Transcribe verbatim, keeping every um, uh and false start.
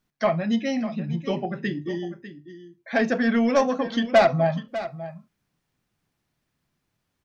ก่อนหน้านี้ก็ยังเห็นตัวปกติดีใครจะไปรู้แล้วว่าเขาคิดแบบนั้น